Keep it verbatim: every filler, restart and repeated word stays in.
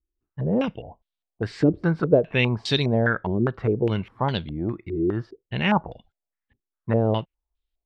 an apple. The substance of that thing sitting there on the table in front of you is an apple. Now,